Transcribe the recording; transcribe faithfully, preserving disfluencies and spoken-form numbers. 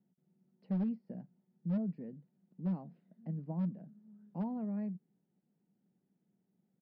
Teresa, Mildred, Ralph, and Vonda all arrived